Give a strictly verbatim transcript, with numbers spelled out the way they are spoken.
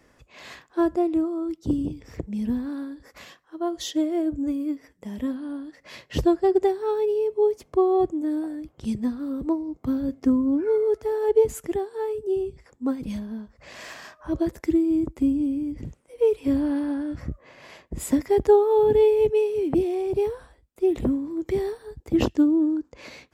о далеких мирах, о волшебных дарах, что когда-нибудь под ноги нам упадут, о бескрайних морях, об открытых дверях, за которыми верят и любят и ждут